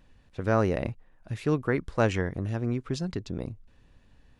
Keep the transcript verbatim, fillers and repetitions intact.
Chevalier, I feel great pleasure in having you presented to me.